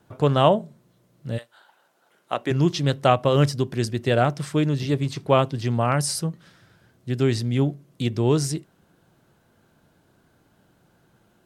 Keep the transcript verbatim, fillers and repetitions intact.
diaconal, né? A penúltima etapa antes do presbiterato foi no dia vinte e quatro de março de dois mil e doze.